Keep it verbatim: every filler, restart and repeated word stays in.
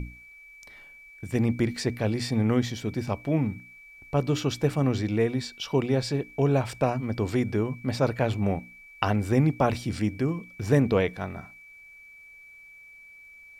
Δεν υπήρξε καλή συνεννόηση στο τι θα πούν. Πάντως ο Στέφανος Ζηλέλης σχολίασε όλα αυτά με το βίντεο με σαρκασμό. Αν δεν υπάρχει βίντεο, δεν το έκανα.